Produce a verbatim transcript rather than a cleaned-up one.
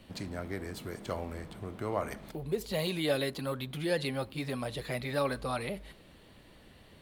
ကြီးညာခဲ့တယ်ဆိုတဲ့အကြောင်းလည်းကျွန်တော်ပြောပါတယ်ဟို Miss Jan Lee ကလည်းကျွန်တော်ဒီဒုတိယအကြိမ်မြောက်ခီးစဉ်မှာရခိုင်ဒေသကိုလည်းသွားတယ်